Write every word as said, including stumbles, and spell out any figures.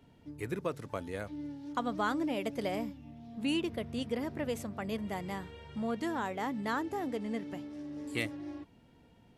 எதிர்பார்த்திருப்பா இல்லையா? அவன் வாங்கின இடத்துல வீடு கட்டி கிரகப்பிரவேசம் பண்ணிருந்தானா மொத ஆளா நான் தான் அங்க நின்னுருப்பேன். ஏன்